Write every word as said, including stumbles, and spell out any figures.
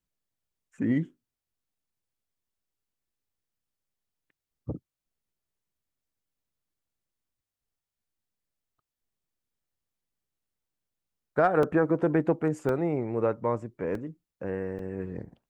Sim. Cara, pior que eu também tô pensando em mudar de mousepad. É...